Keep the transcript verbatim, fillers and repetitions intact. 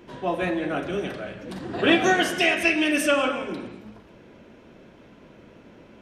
Well, then you're not doing it right. Reverse dancing Minnesotan!